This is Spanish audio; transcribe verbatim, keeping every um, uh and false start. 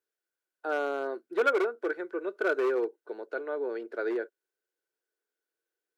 Ah, yo la verdad, por ejemplo, no tradeo como tal, no hago intradía.